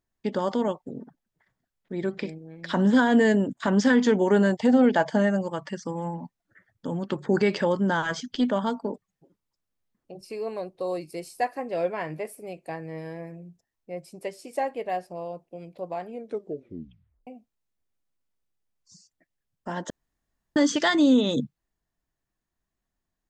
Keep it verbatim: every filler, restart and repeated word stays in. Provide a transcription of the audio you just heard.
기도 하더라고. 이렇게 음, 감사하는, 감사할 줄 모르는 태도를 나타내는 것 같아서 너무 또 복에 겨웠나 싶기도 하고. 지금은 또 이제 시작한 지 얼마 안 됐으니까는 그냥 진짜 시작이라서 좀 더 많이 힘들고. 맞아. 하는 시간이